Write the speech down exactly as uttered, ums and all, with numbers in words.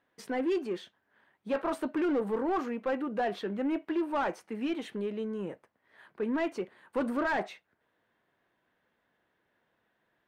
ясновидишь, я просто плюну в рожу и пойду дальше. Да мне плевать, ты веришь мне или нет. Понимаете? Вот врач